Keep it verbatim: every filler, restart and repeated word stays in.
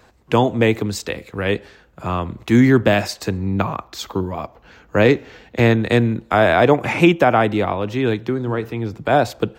Don't make a mistake, right? Um, do your best to not screw up, right? And and I, I don't hate that ideology. Like, doing the right thing is the best, but